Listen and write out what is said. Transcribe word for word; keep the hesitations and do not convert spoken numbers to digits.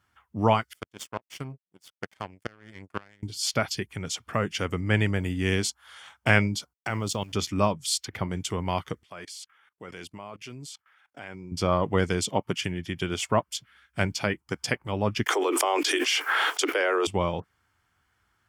ripe for disruption. It's become very ingrained, static in its approach over many, many years. And Amazon just loves to come into a marketplace where there's margins and uh, where there's opportunity to disrupt and take the technological advantage to bear as well.